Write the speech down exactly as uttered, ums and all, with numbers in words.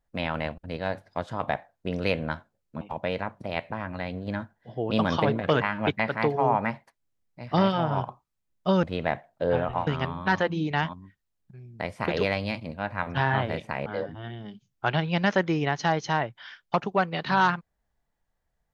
แมวเนี่ยบางทีก็เขาชอบแบบวิ่งเล่นเนาะมันออกไปรับแดดบ้างอะไรอย่างนี้เนาะโอ้โหมีต้องเหมือนเป็นแบบคอยเปิดทางแบบคปิดประตูล้ายๆท่อไหมคเอล้ายๆท่ออเออบางทีแบบเออเอออ๋ออย่างนั้นน่าจะดีนะอืมใสคือทุก ๆอะไรเงี้ยเห็นเขาใช่ทำท่อใสๆอ่าเดิน อ๋อถ้าอย่างนั้นน่าจะดีนะใช่ใช่เพราะทุกวันเนี้ยถ้า